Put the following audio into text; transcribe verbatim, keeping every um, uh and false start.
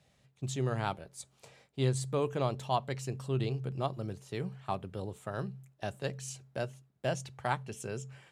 consumer habits. He has spoken on topics including, but not limited to, how to build a firm, ethics, best, best practices,